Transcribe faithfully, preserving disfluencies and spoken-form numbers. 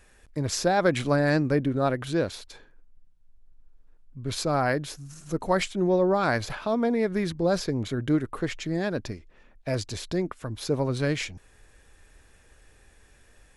In a savage land, they do not exist. Besides, the question will arise, how many of these blessings are due to Christianity, as distinct from civilization?